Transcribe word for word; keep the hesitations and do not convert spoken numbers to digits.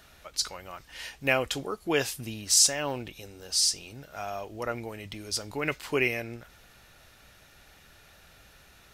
what's going on. Now, to work with the sound in this scene, uh, what I'm going to do is I'm going to put in